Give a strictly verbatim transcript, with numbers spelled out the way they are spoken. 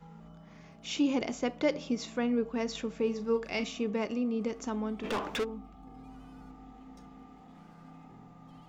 She had accepted his friend request through Facebook as she badly needed someone to talk to.